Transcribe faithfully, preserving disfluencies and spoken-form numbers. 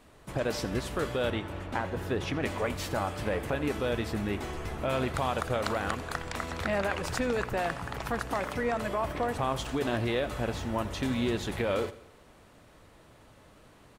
Pedersen, this for a birdie at the fifth. She made a great start today. Plenty of birdies in the early part of her round. Yeah, that was two at the first par three on the golf course. Past winner here. Pedersen won two years ago.